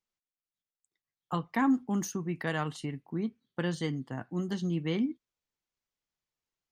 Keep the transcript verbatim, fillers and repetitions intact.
El camp on s'ubicarà el circuit presenta un desnivell